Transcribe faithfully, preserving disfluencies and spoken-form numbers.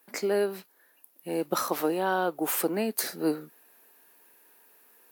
לב בחוויה גופנית